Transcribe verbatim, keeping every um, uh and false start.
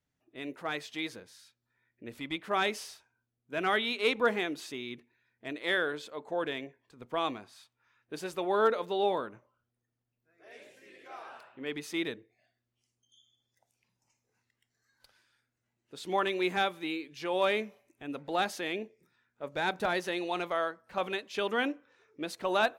in Christ Jesus. And if ye be Christ, then are ye Abraham's seed, and heirs according to the promise. This is the word of the Lord. Thanks be to God. You may be seated. This morning we have the joy and the blessing of baptizing one of our covenant children, Miss Colette